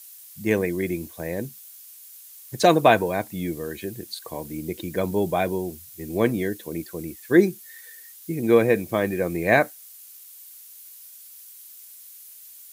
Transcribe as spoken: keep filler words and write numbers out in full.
daily reading plan. It's on the Bible app, the YouVersion. It's called the Nicky Gumbel Bible in One Year, twenty twenty-three. You can go ahead and find it on the app.